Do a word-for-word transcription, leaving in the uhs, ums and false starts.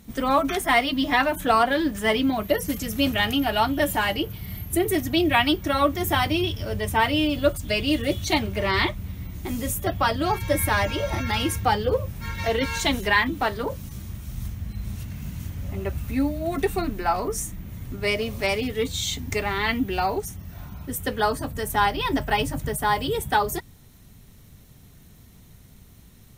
Throughout the saree we have a floral zari motifs which has been running along the saree. Since it's been running throughout the saree, the saree looks very rich and grand. And this is the pallu of the saree, a nice pallu, a rich and grand pallu. And a beautiful blouse, very very rich grand blouse. This is the blouse of the saree, and the price of the saree is one thousand.